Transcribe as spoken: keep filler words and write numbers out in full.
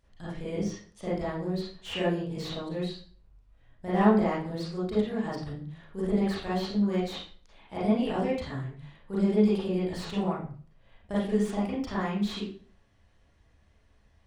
"Of his," said Danglars, shrugging his shoulders. Madame Danglars looked at her husband with an expression which, at any other time, would have indicated a storm, but for the second time she